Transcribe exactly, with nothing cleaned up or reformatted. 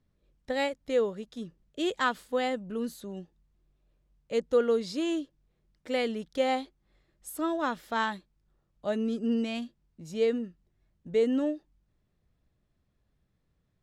très théorique i afoué blunsu éthologie cléricale sans wafa oni nne diem benu